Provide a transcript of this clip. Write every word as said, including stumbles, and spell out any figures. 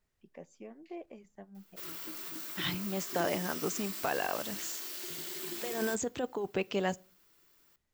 de esa mujer. Ay, me está dejando sin palabras. Pero no se preocupe que las